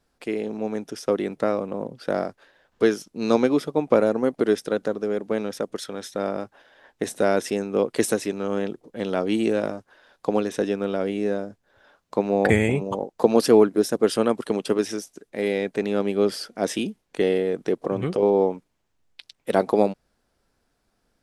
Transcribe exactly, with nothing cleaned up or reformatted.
qué momento está orientado, ¿no? O sea, pues no me gusta compararme, pero es tratar de ver, bueno, esa persona está, está haciendo, qué está haciendo en, en la vida, cómo le está yendo en la vida, cómo, Ok. cómo, cómo se volvió esta persona, porque muchas veces he tenido amigos así, que de Ujú. pronto eran como